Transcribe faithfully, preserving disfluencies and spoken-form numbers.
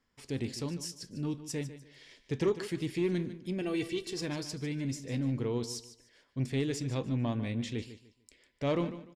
den ich sonst nutze. Der Druck für die Firmen, immer neue Features herauszubringen, ist enorm groß. Und Fehler sind halt nun mal menschlich. Darum